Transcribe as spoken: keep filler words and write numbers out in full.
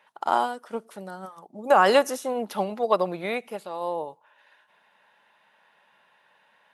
아 그렇구나. 오늘 알려주신 정보가 너무 유익해서